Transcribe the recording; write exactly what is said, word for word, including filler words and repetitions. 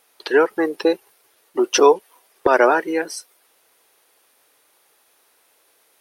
Posteriormente luchó para varias